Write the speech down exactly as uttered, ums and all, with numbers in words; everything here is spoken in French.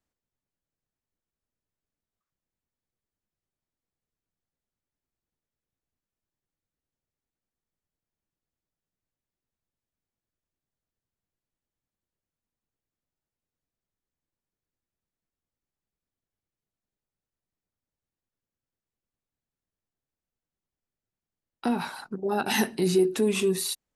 Ah, moi, j'ai toujours su.